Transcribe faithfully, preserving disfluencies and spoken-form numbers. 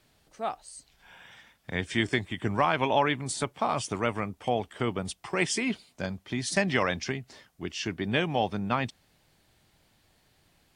Cross. If you think you can rival or even surpass the Reverend Paul Coburn's précis, then please send your entry, which should be no more than ninety...